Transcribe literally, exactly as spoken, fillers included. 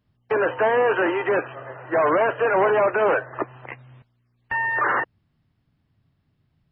In the stairs, or you just, y'all resting, or what are y'all doing?